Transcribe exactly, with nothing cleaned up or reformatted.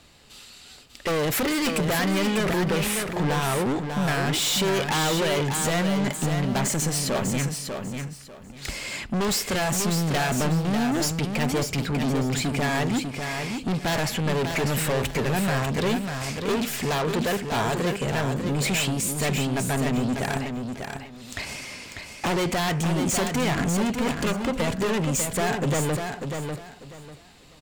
Eh, Friedrich Daniel Rudolf Kuhlau nasce a Wellsen in Bassa Sassonia. Mostra sin da bambino spiccate attitudini musicali, impara a suonare il pianoforte dalla madre e il flauto dal padre, che era un musicista di una banda militare. All'età di sette anni purtroppo perde la vista dallo